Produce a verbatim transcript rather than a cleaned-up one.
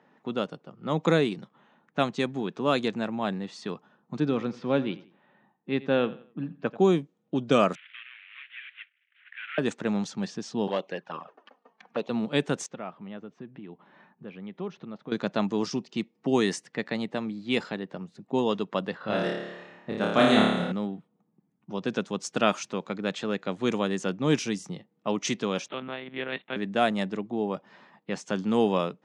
куда-то там, на Украину. Там тебе будет лагерь нормальный, все. Но ты должен свалить. Это такой удар в прямом смысле слова от этого. Поэтому этот страх меня зацепил. Даже не тот, что насколько там был жуткий поезд, как они там ехали, там с голоду подыхали. Это понятно. Ну, вот этот вот страх, что когда человека вырвали из одной жизни, а учитывая, что на вероисповедание другого и остального,